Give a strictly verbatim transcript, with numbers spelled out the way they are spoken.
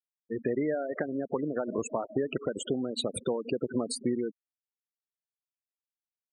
Η εταιρεία έκανε μια πολύ μεγάλη προσπάθεια και ευχαριστούμε σε αυτό και το χρηματιστήριο